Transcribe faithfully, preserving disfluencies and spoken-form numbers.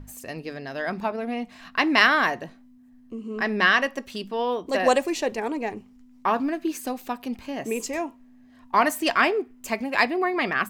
and give another unpopular opinion. I'm mad. Mm-hmm. I'm mad at the people. Like, that, what if we shut down again? I'm going to be so fucking pissed. Me too. Honestly, I'm technically, I've been wearing my mask